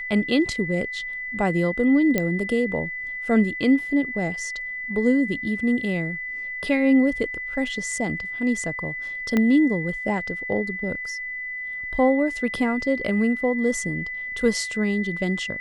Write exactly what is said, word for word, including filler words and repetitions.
and into which, by the open window in the gable, from the infinite west, blew the evening air, carrying with it the precious scent of honeysuckle to mingle with that of old books. Polwarth recounted and Wingfold listened to a strange adventure.